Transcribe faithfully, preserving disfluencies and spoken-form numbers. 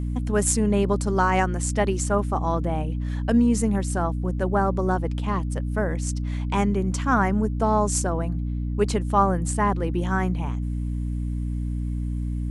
Beth was soon able to lie on the study sofa all day, amusing herself with the well-beloved cats at first, and in time with dolls' sewing, which had fallen sadly behindhand.